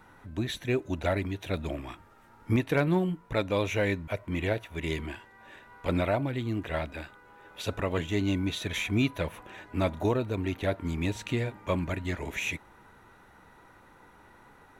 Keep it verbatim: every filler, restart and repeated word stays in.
быстрые удары метронома. Метроном продолжает отмерять время. Панорама Ленинграда. В сопровождении мессершмиттов над городом летят немецкие бомбардировщики.